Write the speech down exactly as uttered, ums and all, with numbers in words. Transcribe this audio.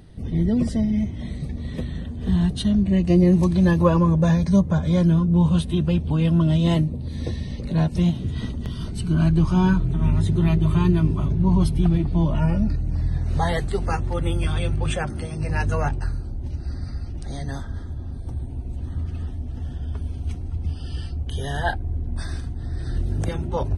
Dulce. At syempre, ganyan po ginagawa ang mga bahay at lupa. Ayan o, buhos tibay po yung mga yan. Grabe. Sigurado ka, nakakasigurado ka na buhos tibay po ang bahay at lupa po ninyo. Ayun po siya, kanyang ginagawa. Ayan o. Kaya, yan po.